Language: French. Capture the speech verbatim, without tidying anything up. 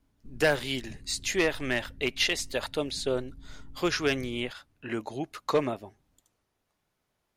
Daryl Stuermer et Chester Thompson rejoignirent le groupe comme avant.